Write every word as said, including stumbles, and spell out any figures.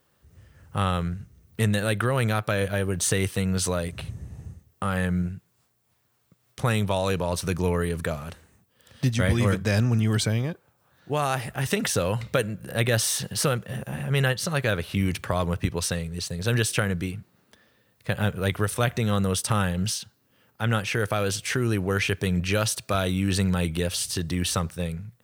Um, and that, like growing up, I, I would say things like, I'm playing volleyball to the glory of God. Did you right? believe or, it then when you were saying it? Well, I, I think so, but I guess, so I'm, I mean, it's not like I have a huge problem with people saying these things. I'm just trying to be kind of like reflecting on those times. I'm not sure if I was truly worshiping just by using my gifts to do something